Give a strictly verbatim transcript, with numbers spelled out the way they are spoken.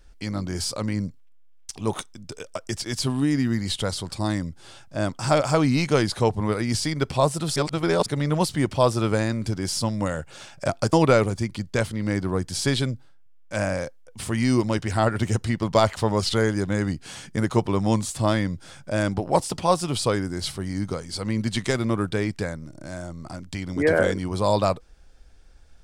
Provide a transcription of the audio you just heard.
in on this. I mean, look, it's it's a really, really stressful time. Um, how how are you guys coping with it? Are you seeing the positives out of it? I mean, there must be a positive end to this somewhere. Uh, no doubt, I think you definitely made the right decision. Uh, for you, it might be harder to get people back from Australia maybe in a couple of months' time. Um, but what's the positive side of this for you guys? I mean, did you get another date then? Um, and dealing with yeah. the venue, was all that